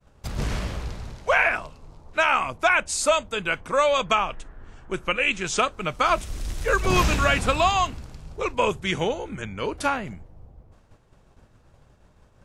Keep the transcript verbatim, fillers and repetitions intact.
Well, now that's something to crow about. With Pelagius up and about, you're moving right along. We'll both be home in no time.